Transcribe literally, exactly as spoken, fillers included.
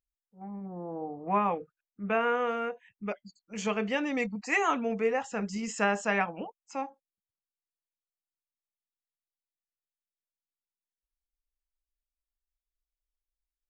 Oh, waouh. Ben, ben, j'aurais bien aimé goûter, hein, le Mont Bel ça me dit, ça, ça a l'air bon, ça.